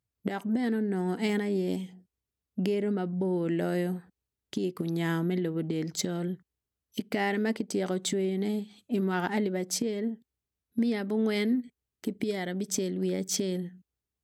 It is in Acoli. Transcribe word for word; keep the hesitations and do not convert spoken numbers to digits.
dok bene onongo en aye gedo mabor loyo ki kunyao me lobo del col. I kare ma kityeko cweyone i mwaka alip acel mia abongwen ki pyera abicel wiye acel.